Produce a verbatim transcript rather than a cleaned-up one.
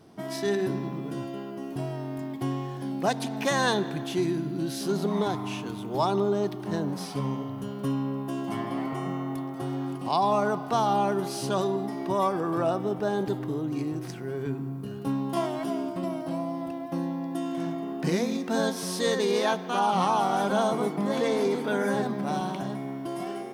too. But you can't produce as much as one lead pencil, or a bar of soap, or a rubber band to pull you through. Paper city at the heart of a paper empire.